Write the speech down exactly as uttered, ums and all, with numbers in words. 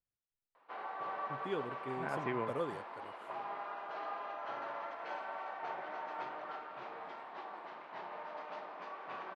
Un tío, porque Ah, sí, son bo. parodias, pero.